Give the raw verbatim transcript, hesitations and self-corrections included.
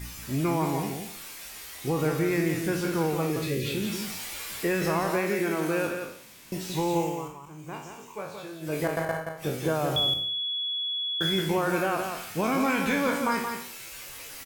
normal? Will there be any physical limitations? Is our baby going to live full? And that's the question that got to Doug. He blurted out, what am I going to do if my